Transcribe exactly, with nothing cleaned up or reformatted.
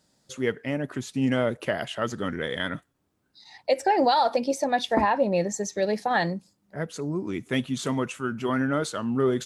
We have Anna Christina Cash. How's it going today, Anna? It's going well. Thank you so much for having me. This is really fun. Absolutely. Thank you so much for joining us. I'm really excited.